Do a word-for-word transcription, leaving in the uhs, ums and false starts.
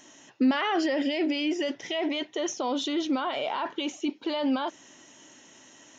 Marge révise très vite son jugement et apprécie pleinement